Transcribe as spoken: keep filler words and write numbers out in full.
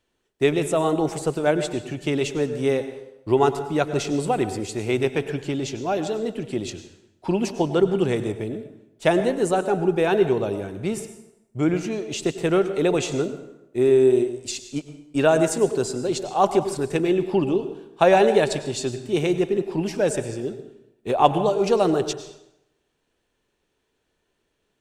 Devlet zamanında o fırsatı vermiştir. Türkiye'leşme diye romantik bir yaklaşımımız var ya bizim, işte H D P Türkiye'leşir. Hayır canım, ne Türkiye'leşir? Kuruluş kodları budur H D P'nin. Kendileri de zaten bunu beyan ediyorlar yani. Biz bölücü işte terör elebaşının e, iradesi noktasında işte altyapısını, temelini kurduğu hayalini gerçekleştirdik diye H D P'nin kuruluş felsefesinin e, Abdullah Öcalan'dan çıktı.